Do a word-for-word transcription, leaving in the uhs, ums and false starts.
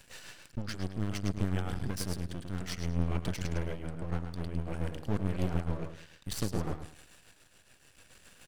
Most másnap nyár beszélgető társaimmal, testvéreimmel, barátaimmal, Kornéliával és Szabónak